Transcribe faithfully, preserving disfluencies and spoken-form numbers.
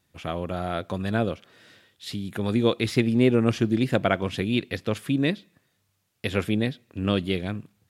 ahora condenados, si, como digo, ese dinero no se utiliza para conseguir estos fines, esos fines no llegan